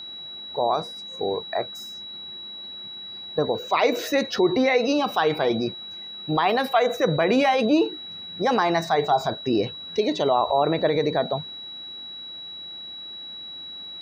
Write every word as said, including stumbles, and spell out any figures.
Cos four x. देखो five से छोटी आएगी या फाइव आएगी, माइनस फाइव से बड़ी आएगी या माइनस फाइव आ सकती है। ठीक है, चलो और मैं करके दिखाता हूँ।